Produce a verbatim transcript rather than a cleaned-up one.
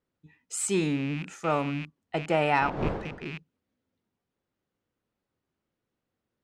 scene from A Day Out with Pippi.